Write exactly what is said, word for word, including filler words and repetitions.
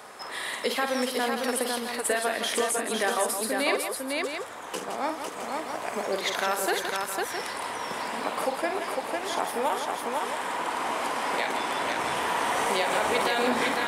Ich habe mich dann tatsächlich selber entschlossen, ihn da rauszunehmen. Ja, einmal über die Straße. Mal gucken, gucken, schaffen wir, schaffen wir. Ja, ja. Ja, habe ich dann